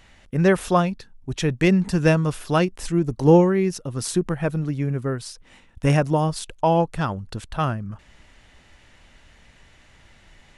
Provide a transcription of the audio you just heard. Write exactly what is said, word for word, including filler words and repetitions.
In their flight, which had been to them a flight through the glories of a superheavenly universe, they had lost all count of time.